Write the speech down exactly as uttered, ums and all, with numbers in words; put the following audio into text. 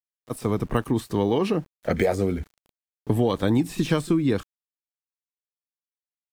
в это прокрустово ложе. Обязывали. Вот, они сейчас и уехали.